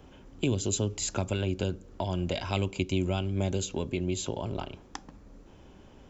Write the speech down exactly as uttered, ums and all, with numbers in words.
It was also discovered later on that Hello Kitty run medals were being resold online.